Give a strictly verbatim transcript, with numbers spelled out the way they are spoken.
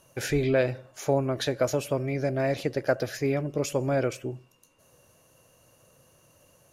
φίλε, φώναξε καθώς τον είδε να έρχεται κατευθείαν προς το μέρος του.